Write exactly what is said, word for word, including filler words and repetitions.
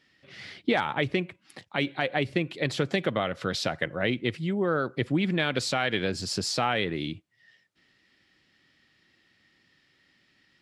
Yeah, I think I, I I think, and so think about it for a second, right? If you were, if we've now decided as a society